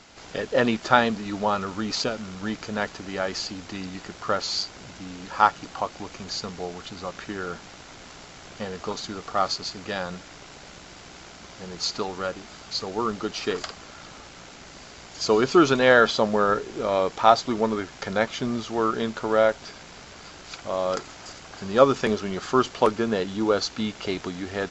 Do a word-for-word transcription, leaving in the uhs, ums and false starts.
At any time that you want to reset and reconnect to the I C D, you could press the hockey puck looking symbol, which is up here, and it goes through the process again, and it's still ready. So we're in good shape. So if there's an error somewhere, uh, possibly one of the connections were incorrect, uh, and the other thing is when you first plugged in that U S B cable, you had